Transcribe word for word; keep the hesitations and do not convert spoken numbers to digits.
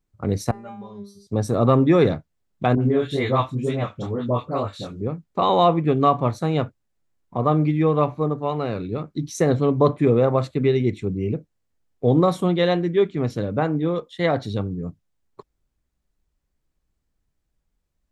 Hani senden bağımsız. Mesela adam diyor ya, ben diyor şey raf düzeni yapacağım, buraya bakkal açacağım diyor. Tamam abi diyor, ne yaparsan yap. Adam gidiyor raflarını falan ayarlıyor. İki sene sonra batıyor veya başka bir yere geçiyor diyelim. Ondan sonra gelen de diyor ki mesela ben diyor şey açacağım diyor.